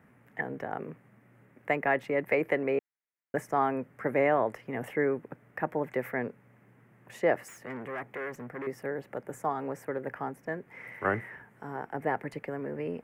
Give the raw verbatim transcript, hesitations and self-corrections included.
And um, thank God she had faith in me. The song prevailed, you know, through a couple of different shifts in directors and producers, but the song was sort of the constant right. uh, of that particular movie.